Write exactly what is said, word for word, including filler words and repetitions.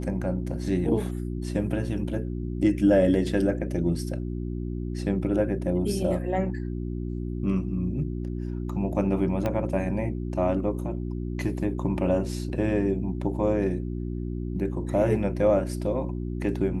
Te encanta, sí, uf, Uf, siempre, siempre. Y la de leche es la que te gusta. Siempre la que te ha sí, la gustado. blanca. Ujú. Como cuando fuimos a Cartagena y estaba loca, que te compras eh, un poco de, de cocada y no te bastó, que tuvimos